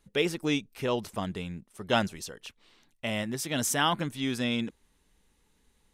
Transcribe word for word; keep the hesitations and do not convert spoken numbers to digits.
basically killed funding for guns research. And this is going to sound confusing.